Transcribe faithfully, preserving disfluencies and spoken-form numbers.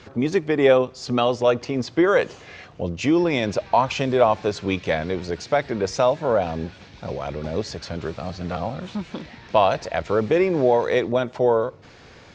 Music video Smells Like Teen Spirit. Well, Julien's auctioned it off this weekend. It was expected to sell for around, oh, I don't know, six hundred thousand dollars. But after a bidding war, it went for